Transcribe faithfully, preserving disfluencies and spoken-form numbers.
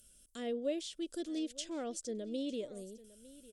I wish we could leave Charleston immediately.